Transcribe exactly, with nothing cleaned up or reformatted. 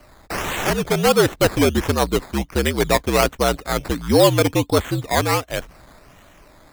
And it's another special edition of the Free Clinic where Doctor Raj plans to answer your medical questions on our F